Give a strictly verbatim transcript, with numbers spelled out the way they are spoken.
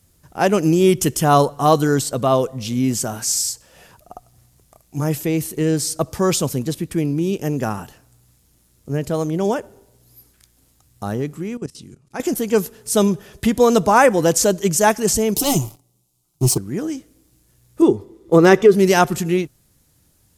I don't need to tell others about Jesus. My faith is a personal thing, just between me and God. And I tell them, you know what? I agree with you. I can think of some people in the Bible that said exactly the same thing. They said, really? Who? Well, and that gives me the opportunity